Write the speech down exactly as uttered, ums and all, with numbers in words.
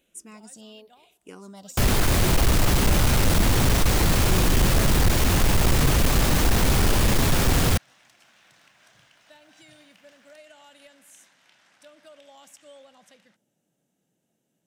This magazine, Yellow Medicine. Thank you. You've been a great audience. Don't go to law school and I'll take your...